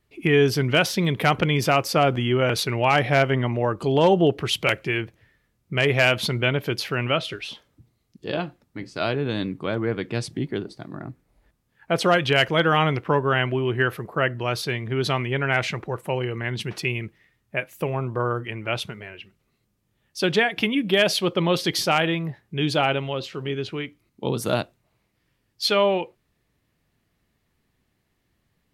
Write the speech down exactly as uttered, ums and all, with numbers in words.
is investing in companies outside the U S and why having a more global perspective may have some benefits for investors. Yeah, I'm excited and glad we have a guest speaker this time around. That's right, Jack. Later on in the program, we will hear from Craig Blessing, who is on the International Portfolio Management team at Thornburg Investment Management. So, Jack, can you guess what the most exciting news item was for me this week? What was that? So,